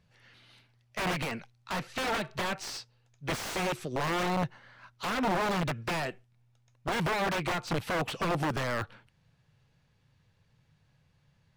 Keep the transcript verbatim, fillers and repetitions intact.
And again, I feel like that's the safe line. I'm willing to bet we've already got some folks over there